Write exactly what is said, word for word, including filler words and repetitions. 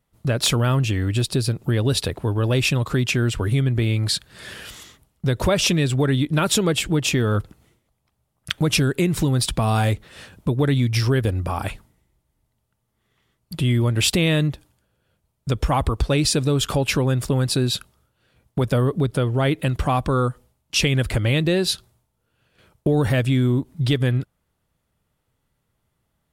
that surrounds you just isn't realistic. We're relational creatures. We're human beings. The question is, what are you, not so much what you're, what you're influenced by, but what are you driven by? Do you understand the proper place of those cultural influences, what the, what the right and proper chain of command is? Or have you given